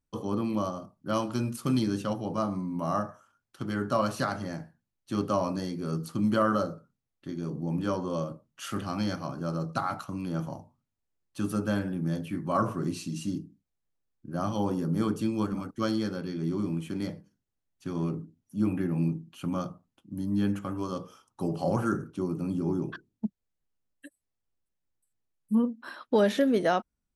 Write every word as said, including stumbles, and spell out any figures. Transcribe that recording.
活动嘛，然后跟村里的小伙伴们玩儿，特别是到了夏天，就到那个村边儿的这个我们叫做池塘也好，叫做大坑也好，就在那里面去玩儿水嬉戏，然后也没有经过什么专业的这个游泳训练，就用这种什么民间传说的狗刨式就能游泳。嗯，我是比较